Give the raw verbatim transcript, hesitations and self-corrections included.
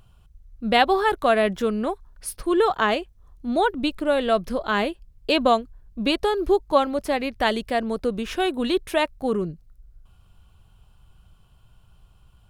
ব্যবহার করার জন্য স্থূল আয়, মোট বিক্রয়লব্ধ আয় এবং বেতনভুক কর্মচারির তালিকার মতো বিষয়গুলি ট্র্যাক করুন।